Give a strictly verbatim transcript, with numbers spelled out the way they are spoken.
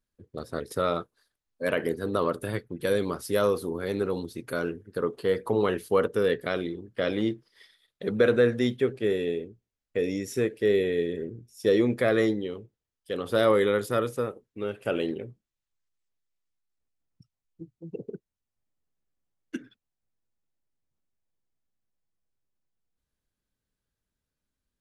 La salsa, a ver, aquí en Santa Marta se escucha demasiado su género musical. Creo que es como el fuerte de Cali. Cali, es verdad el dicho que, que dice que si hay un caleño que no sabe bailar salsa, no es caleño.